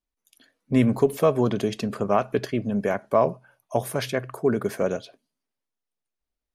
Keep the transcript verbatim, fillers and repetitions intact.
Neben Kupfer wurde durch den privat betriebenen Bergbau auch verstärkt Kohle gefördert.